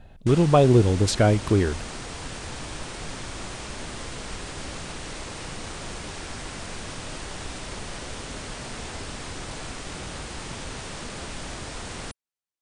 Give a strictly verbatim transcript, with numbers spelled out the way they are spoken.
Little by little the sky cleared.